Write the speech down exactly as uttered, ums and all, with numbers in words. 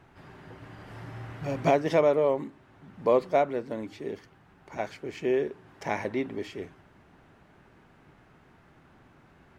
بعضی خبرها باز قبل از آنی که پخش بشه تحلیل بشه